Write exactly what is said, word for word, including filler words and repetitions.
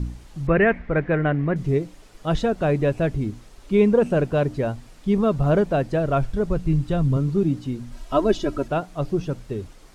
बऱ्याच प्रकरणांमध्ये अशा कायद्यासाठी केंद्र सरकारच्या किंवा भारताच्या राष्ट्रपतींच्या मंजुरीची आवश्यकता असू शकते.